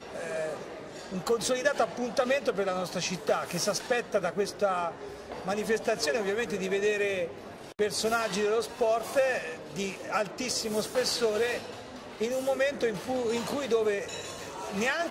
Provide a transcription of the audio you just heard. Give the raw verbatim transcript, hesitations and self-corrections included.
Un consolidato appuntamento per la nostra città, che si aspetta da questa manifestazione ovviamente di vedere personaggi dello sport di altissimo spessore in un momento in cui, in cui dove neanche